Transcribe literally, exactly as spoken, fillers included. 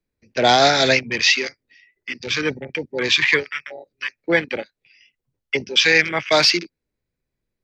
entrada a la inversión. Entonces, de pronto, por eso es que uno no, no encuentra. Entonces, es más fácil